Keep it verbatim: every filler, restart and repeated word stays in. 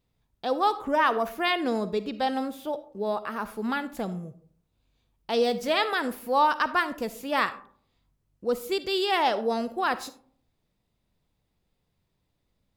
Ɛwɔ kuro a wɔfrɛ no Bedibenom so wɔ Ahafo-Mantam mu. Ɛyɛ Germanfoɔ abankɛse a wɔsi de yɛɛ wɔn nkoakye